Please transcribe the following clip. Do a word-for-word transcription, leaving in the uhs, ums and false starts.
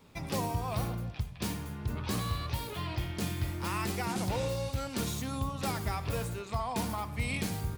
I got holes in my shoes, I got blisters on my feet.